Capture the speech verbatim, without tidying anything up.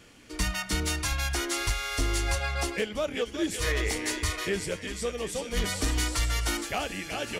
El barrio triste, desde Atilso de los Hombres, Cari Gallo.